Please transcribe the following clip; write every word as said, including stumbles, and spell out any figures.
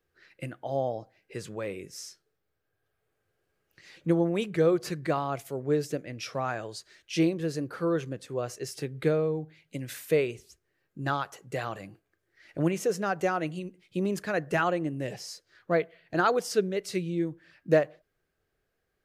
in all his ways. You know, when we go to God for wisdom in trials, James's encouragement to us is to go in faith, not doubting. And when he says not doubting, he, he means kind of doubting in this, right? And I would submit to you that